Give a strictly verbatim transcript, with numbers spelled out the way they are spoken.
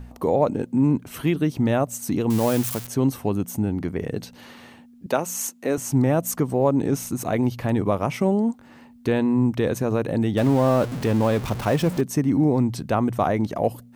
Abgeordneten Friedrich Merz zu ihrem neuen Fraktionsvorsitzenden gewählt. Dass es Merz geworden ist, ist eigentlich keine Überraschung, denn der ist ja seit Ende Januar der neue Parteichef der C D U und damit war eigentlich auch